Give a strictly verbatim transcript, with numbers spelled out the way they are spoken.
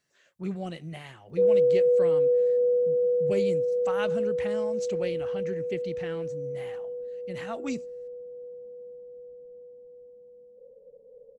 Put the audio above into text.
We want it now. We want to get from weighing five hundred pounds to weighing one hundred fifty pounds now. And how we